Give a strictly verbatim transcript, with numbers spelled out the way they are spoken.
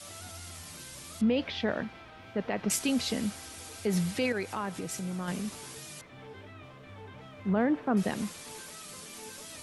Make sure that that distinction is very obvious in your mind. Learn from them.